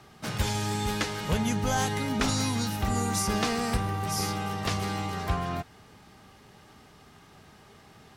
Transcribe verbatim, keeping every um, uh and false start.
When you're black and blue with bruises.